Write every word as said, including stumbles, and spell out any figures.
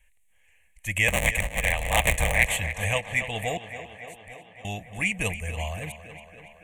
Together we can put our love into action to help people of all rebuild their lives